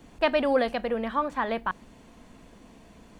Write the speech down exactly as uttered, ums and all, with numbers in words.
แกไปดูเลยแกไปดูในห้องฉันเลยปะ